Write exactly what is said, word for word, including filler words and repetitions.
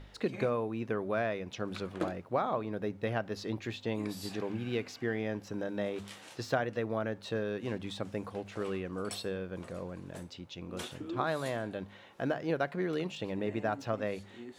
This could go either way in terms of like, wow, you know, they, they had this interesting digital media experience, and then they decided they wanted to, you know, do something culturally immersive and go and, and teach English in Thailand, and, and that, you know, that could be really interesting, and maybe that's how they